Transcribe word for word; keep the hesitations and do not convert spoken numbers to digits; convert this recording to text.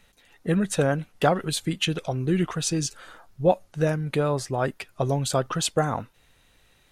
In return, Garrett was featured on Ludacris's "What Them Girls Like" alongside Chris Brown.